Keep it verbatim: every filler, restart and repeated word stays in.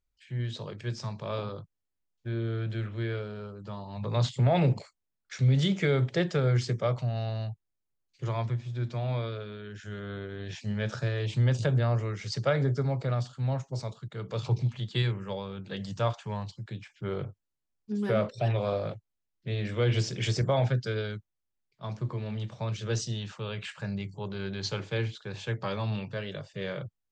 Puis ça aurait pu être sympa euh, de, de jouer euh, d'un d'un instrument. Donc je me dis que peut-être, euh, je sais pas, quand j'aurai un peu plus de temps, euh, je, je m'y mettrai, je m'y mettrai bien. Je, je sais pas exactement quel instrument, je pense un truc euh, pas trop compliqué, genre euh, de la guitare, tu vois, un truc que tu peux, tu peux Ouais. apprendre. euh, mais je vois, je sais, je sais pas en fait euh, un peu comment m'y prendre. Je sais pas s'il faudrait que je prenne des cours de, de solfège, parce que je sais que par exemple mon père il a fait, euh,